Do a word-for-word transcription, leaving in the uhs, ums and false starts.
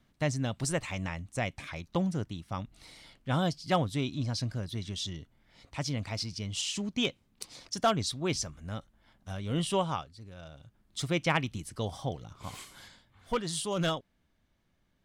但是呢不是在台南，在台东这个地方。然后让我最印象深刻的最就是他竟然开始一间书店，这到底是为什么呢？呃，有人说哈，这个除非家里底子够厚了哈，或者是说呢